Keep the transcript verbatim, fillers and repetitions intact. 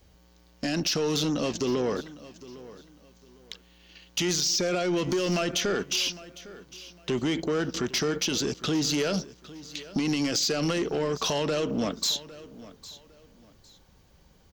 and chosen of the Lord. Jesus said, I will build my church. The Greek word for church is ecclesia, meaning assembly or called out ones.